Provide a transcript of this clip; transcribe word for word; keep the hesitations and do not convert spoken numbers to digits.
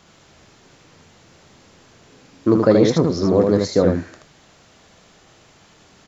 Ну, конечно, возможно, все.